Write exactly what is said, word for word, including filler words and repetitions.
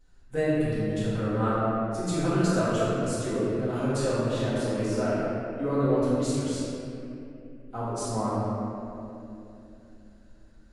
Then continue to turn around. Since you have an establishment, a steward, and a hotel in the Champs-Elysees, you only want to research them. Albert smiled.